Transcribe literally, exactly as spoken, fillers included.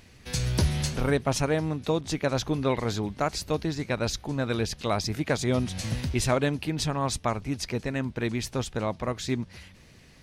Repassarem tots i cadascun dels resultats, totes i cadascuna de les classificacions, i sabrem quins són els partits que tenen previstos per al pròxim